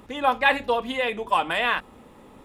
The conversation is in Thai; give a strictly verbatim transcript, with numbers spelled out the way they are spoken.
พี่ลองแก้ที่ตัวพี่เองดูก่อนไหมอ่ะ